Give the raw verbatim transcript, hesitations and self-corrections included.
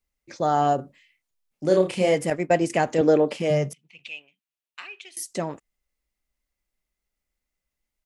club, little kids, everybody's got their little kids, thinking, I just don't